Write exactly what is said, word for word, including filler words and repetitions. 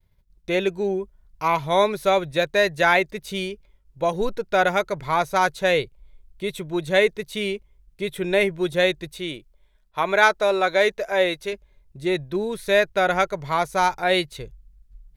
तेलुगु आ हमसभ जतय जाइत छी, बहुत तरहक भाषा छै, किछु बुझैत छी, किछु नहि बुझैत छी, हमरा तऽ लगैत अछि जे दू सए तरहक भाषा अछि।